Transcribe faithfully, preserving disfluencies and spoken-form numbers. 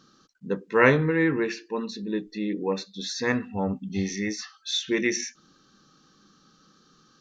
The primary responsibility was to send home diseased Swedish